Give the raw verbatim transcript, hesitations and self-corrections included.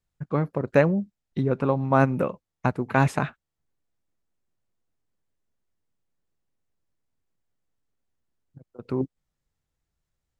Lo coges por Temu y yo te lo mando a tu casa. Pero tú,